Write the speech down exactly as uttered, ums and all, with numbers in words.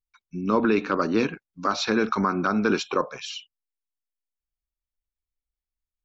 Noble i cavaller, va ser el comandant de les tropes.